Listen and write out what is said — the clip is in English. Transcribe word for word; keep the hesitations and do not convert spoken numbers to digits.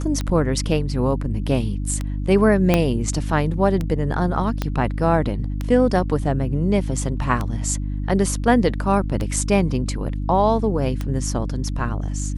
transporters came to open the gates, they were amazed to find what had been an unoccupied garden filled up with a magnificent palace, and a splendid carpet extending to it all the way from the Sultan's palace.